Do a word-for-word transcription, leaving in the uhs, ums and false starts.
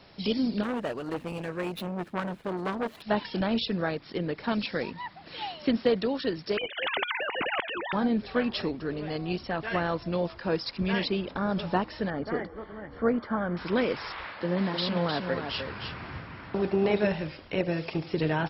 didn't know they were living in a region with one of the lowest vaccination rates in the country. Since their daughter's death, one in three children in their New South Wales North Coast community aren't vaccinated, three times less than the national average. I would never have ever considered us